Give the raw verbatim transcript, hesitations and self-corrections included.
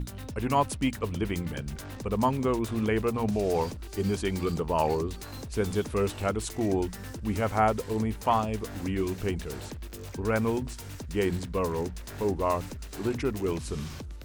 I do not speak of living men, but among those who labor no more in this England of ours, since it first had a school, we have had only five real painters: Reynolds, Gainsborough, Hogarth, Richard Wilson,